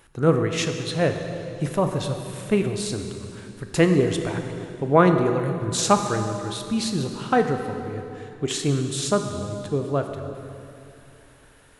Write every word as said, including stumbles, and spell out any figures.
The notary shook his head. He felt this a fatal symptom, for ten years back the wine dealer had been suffering under a species of hydrophobia which seemed suddenly to have left him.